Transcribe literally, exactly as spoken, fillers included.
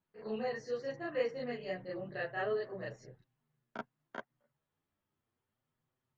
El comercio se establece mediante un tratado de comercio.